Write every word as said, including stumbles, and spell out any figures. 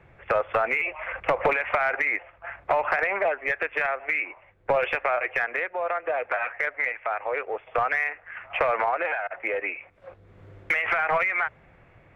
تاسانی تا پل فردیس. آخرین وضعیت جوی: بارش پراکنده باران در برخی از محورهای استان چهارمحال بختیاری. محورهای